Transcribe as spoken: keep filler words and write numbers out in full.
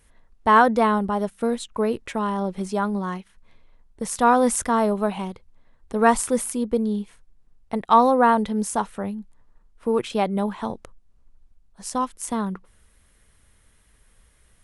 Bowed down by the first great trial of his young life, the starless sky overhead, the restless sea beneath, and all around him suffering, for which he had no help, a soft sound